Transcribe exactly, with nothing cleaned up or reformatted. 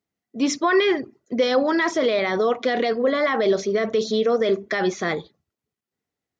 Dispone de un acelerador que regula la velocidad de giro del cabezal.